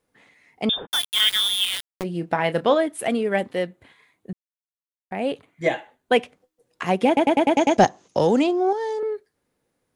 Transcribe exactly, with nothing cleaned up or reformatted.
And you buy the bullets and you rent the, right? Yeah. Like, I get it, but owning one?